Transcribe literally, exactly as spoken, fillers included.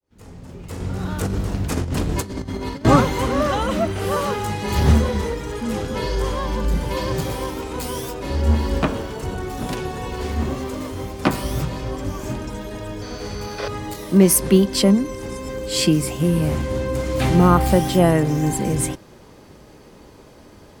Miss Beecham, she's here. Martha Jones is here.